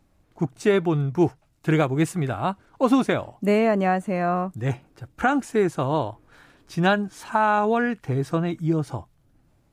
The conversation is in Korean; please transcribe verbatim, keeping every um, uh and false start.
국제본부 들어가 보겠습니다. 어서 오세요. 네, 안녕하세요. 네, 자, 프랑스에서 지난 사월 대선에 이어서